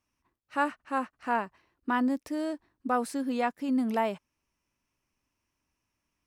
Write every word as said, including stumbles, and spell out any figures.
हाः हाः हाः मानोथो बावसोहैयाखै नोंलाय.